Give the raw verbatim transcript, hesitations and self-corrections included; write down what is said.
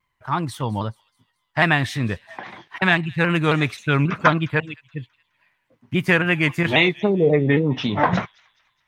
Hangisi olmalı? Hemen şimdi. Hemen gitarını görmek istiyorum. Lütfen gitarını getir. Gitarını getir. Neyi söyleyebilirim ki?